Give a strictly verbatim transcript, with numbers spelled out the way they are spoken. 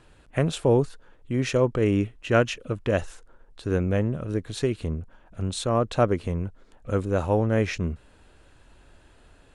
Henceforth you shall be judge of death to the men of the Kosekin and Sar Tabakin over the whole nation.